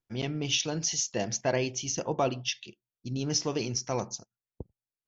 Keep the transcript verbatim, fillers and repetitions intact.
je myšlen systém starající se o balíčky, jinými slovy instalace.